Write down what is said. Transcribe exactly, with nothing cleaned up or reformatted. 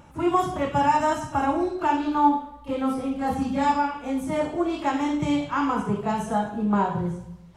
Fuimos preparadas para un camino que nos encasillaba en ser únicamente amas de casa y madres.